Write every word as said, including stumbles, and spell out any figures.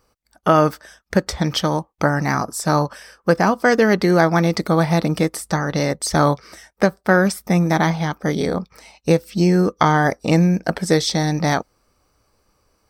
of potential burnout. So without further ado, I wanted to go ahead and get started. So the first thing that I have for you, if you are in a position that